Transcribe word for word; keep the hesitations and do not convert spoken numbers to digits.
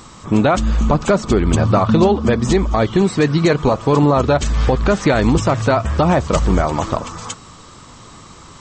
Podcast bölümünə daxil ol və bizim iTunes və digər platformlarda podcast yayımımız haqqında daha ətraflı məlumat al.